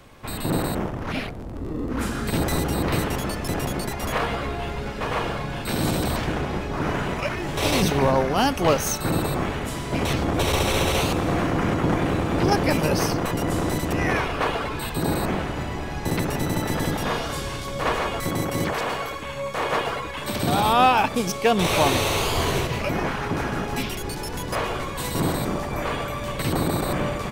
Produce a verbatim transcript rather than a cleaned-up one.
He's relentless. Look at this. Ah, he's coming for me.